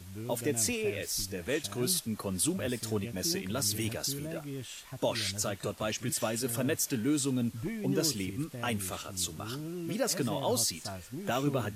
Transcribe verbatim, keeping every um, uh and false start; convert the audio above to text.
Auf der C E S, der weltgrößten Konsumelektronikmesse in Las Vegas wieder. Bosch zeigt dort beispielsweise vernetzte Lösungen, um das Leben einfacher zu machen. Wie das genau aussieht, darüber hat